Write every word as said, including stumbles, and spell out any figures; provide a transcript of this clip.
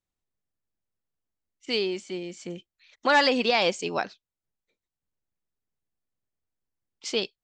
Sí, sí, sí. Bueno, elegiría ese igual. Sí.